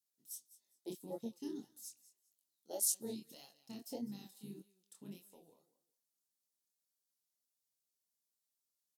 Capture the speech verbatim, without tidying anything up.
before he comes. Let's read that. That's in Matthew twenty-four.